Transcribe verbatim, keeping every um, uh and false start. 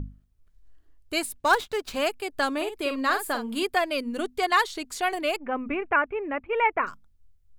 તે સ્પષ્ટ છે કે તમે તેમના સંગીત અને નૃત્યના શિક્ષણને ગંભીરતાથી નથી લેતા.